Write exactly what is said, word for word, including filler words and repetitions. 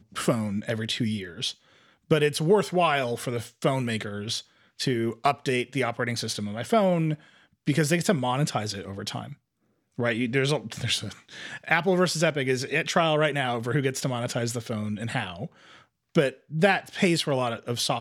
phone every two years, but it's worthwhile for the phone makers to update the operating system of my phone because they get to monetize it over time, right? You, there's a, there's a Apple versus Epic is at trial right now over who gets to monetize the phone and how, but that pays for a lot of, of software